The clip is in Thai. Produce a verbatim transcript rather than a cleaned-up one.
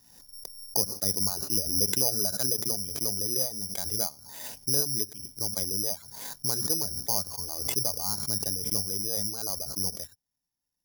กดไปประมาณเหลือเล็กลงแล้วก็เล็กลงเล็กลงเรื่อยๆในการที่แบบเริ่มลึกลงไปเรื่อยๆครับมันก็เหมือนปอดของเราที่แบบว่ามันจะเล็กลงเรื่อยๆเมื่อเราแบบลงไป